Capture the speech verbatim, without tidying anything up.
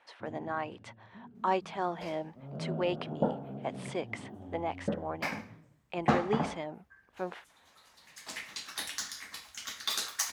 for the night, I tell him to wake me at six the next morning and release him from